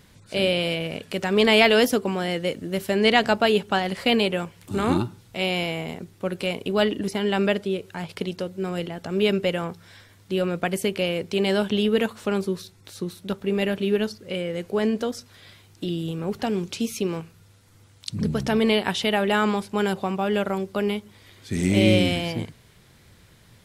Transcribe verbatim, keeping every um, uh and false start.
Sí. Eh, que también hay algo de eso, como de, de defender a capa y espada el género, ¿no? Eh, porque igual Luciano Lamberti ha escrito novela también, pero digo, me parece que tiene dos libros, que fueron sus, sus dos primeros libros eh, de cuentos, y me gustan muchísimo. Mm. Después también eh, ayer hablábamos, bueno, de Juan Pablo Roncone. Sí, eh, sí.